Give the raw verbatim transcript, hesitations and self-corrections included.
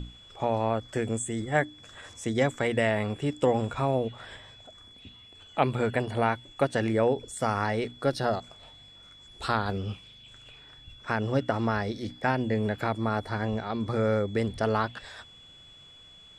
พอถึงสี่แยกสี่แยกไฟแดงที่ตรงเข้าอำเภอกันทะลักก็จะเลี้ยวซ้ายก็จะผ่านผ่านห้วยตาไม้อีกด้านหนึ่งนะครับมาทางอำเภอเบญจลักษณ์